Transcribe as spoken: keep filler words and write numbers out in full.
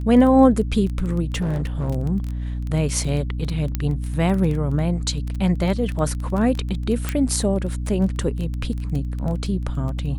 When all the people returned home, they said it had been very romantic and that it was quite a different sort of thing to a picnic or tea party.